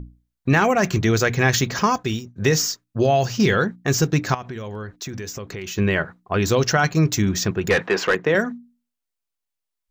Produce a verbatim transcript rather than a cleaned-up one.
Now what I can do is I can actually copy this wall here and simply copy it over to this location there. I'll use O tracking to simply get this right there.